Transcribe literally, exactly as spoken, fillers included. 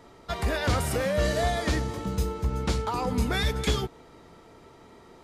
Can I say I'll make you